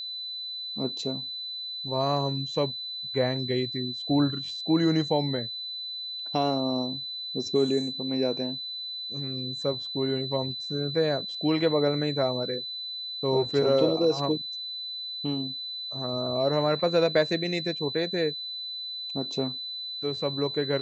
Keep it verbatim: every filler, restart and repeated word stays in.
अच्छा। वहां हम सब गैंग गई थी स्कूल स्कूल यूनिफॉर्म में। हाँ, स्कूल यूनिफॉर्म में जाते हैं। हम्म, सब स्कूल यूनिफॉर्म से थे, स्कूल के बगल में ही था हमारे। तो फिर अच्छा, तूने तो अ, हम, स्कूल। हम्म। हाँ, और हमारे पास ज्यादा पैसे भी नहीं थे, छोटे थे। अच्छा। तो सब लोग के घर